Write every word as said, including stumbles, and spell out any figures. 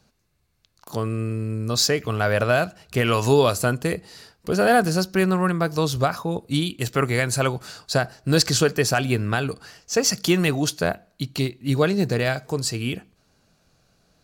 con, no sé, con la verdad, que lo dudo bastante, pues adelante, estás perdiendo un running back dos bajo y espero que ganes algo. O sea, no es que sueltes a alguien malo. ¿Sabes a quién me gusta y que igual intentaría conseguir?